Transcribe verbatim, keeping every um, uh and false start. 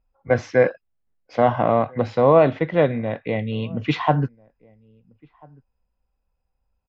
بس صراحة اه بس هو الفكرة ان يعني مفيش حد.